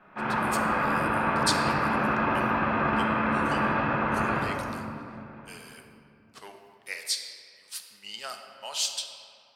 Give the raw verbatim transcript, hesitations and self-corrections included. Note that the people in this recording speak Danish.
på, at jo mere most